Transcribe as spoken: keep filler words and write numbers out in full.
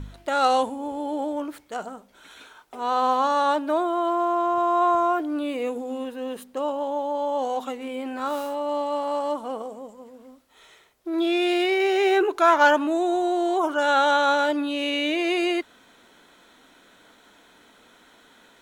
Ulfta Anoni uzustochvina Nim karmura